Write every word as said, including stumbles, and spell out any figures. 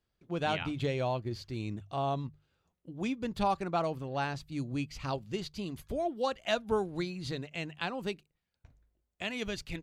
without yeah. D J Augustine. Um, we've been talking about over the last few weeks how this team, for whatever reason, and I don't think any of us can